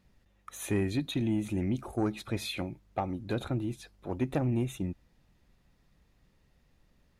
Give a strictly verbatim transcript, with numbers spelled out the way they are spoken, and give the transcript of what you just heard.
Ces utilisent les micro-expressions, parmi d'autres indices, pour déterminer si une